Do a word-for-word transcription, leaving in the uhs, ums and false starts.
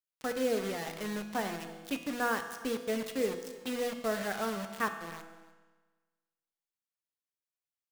Cordelia in the play. She could not speak in truth, even for her own captain.